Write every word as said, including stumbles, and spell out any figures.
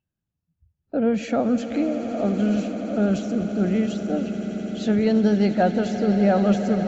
Però Chomsky, els estructuristes s'havien dedicat a estudiar l'estructura